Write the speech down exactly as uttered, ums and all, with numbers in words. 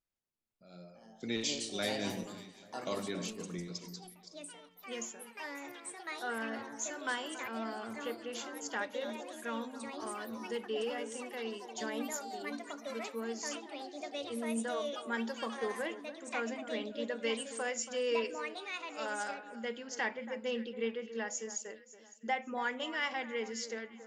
uh, finish line and audience opening. Yes, sir. Yes, sir. Uh, so my Uh, uh, so my preparation started uh, from preparation uh, the day started I from joined uh, school, the day I think I in joined the school, month of October which was twenty twenty, the very in first the day month of uh, October integrated started with the twenty twenty, the integrated very classes. first That day morning, I had uh, registered. that you started with the integrated classes, sir. That morning I had registered.